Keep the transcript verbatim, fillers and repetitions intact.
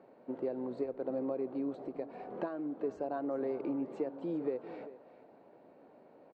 Al Museo per la Memoria di Ustica tante saranno le iniziative